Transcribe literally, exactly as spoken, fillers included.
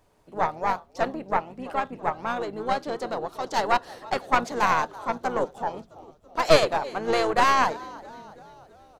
ผิดหวังว่าฉันผิดหวังพี่ก้อยผิดหวังมากเลยนึกว่าเชอจะแบบว่าเข้าใจว่าไอ้ความฉลาดความตลกของพระเอกอ่ะมันเร็วได้